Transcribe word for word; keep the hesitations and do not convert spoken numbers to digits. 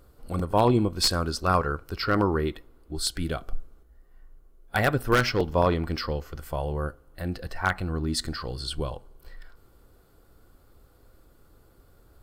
When the volume of the sound is louder, the tremor rate will speed up. I have a threshold volume control for the follower and attack and release controls as well.